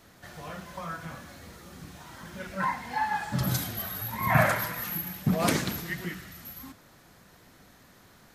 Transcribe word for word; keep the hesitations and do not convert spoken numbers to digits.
One, repeat.